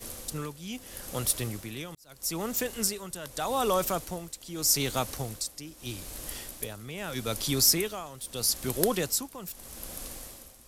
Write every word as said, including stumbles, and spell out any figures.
Technologie und den Jubiläumsaktionen finden Sie unter dauerläufer punkt kyocera punkt de. Wer mehr über Kyocera und das Büro der Zukunft